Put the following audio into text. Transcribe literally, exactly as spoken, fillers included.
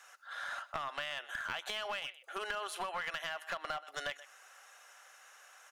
Oh man, I can't wait. Who knows what we're going to have coming up in the next